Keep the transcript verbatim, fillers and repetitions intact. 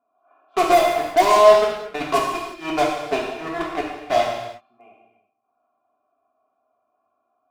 So that the world is a